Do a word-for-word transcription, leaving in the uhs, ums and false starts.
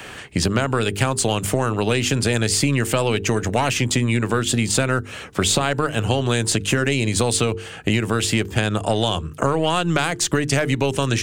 He's a member of the Council on Foreign Relations and a senior fellow at George Washington University Center for Cyber and Homeland Security, and he's also a University of Penn alum. Erwan, Max, great to have you both on the show.